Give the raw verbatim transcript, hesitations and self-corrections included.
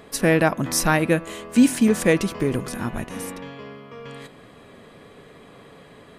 Felder und zeige, wie vielfältig Bildungsarbeit ist.